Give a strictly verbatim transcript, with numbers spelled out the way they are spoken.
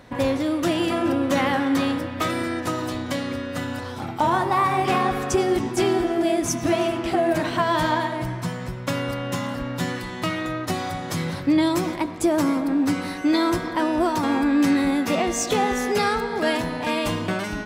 There's a way around it. All I'd have to do is break her heart. No, I don't. No, I won't. There's just no way.